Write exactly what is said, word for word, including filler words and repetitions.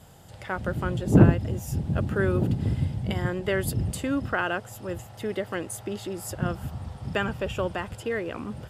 copper fungicide is approved, and there's two products with two different species of beneficial bacterium.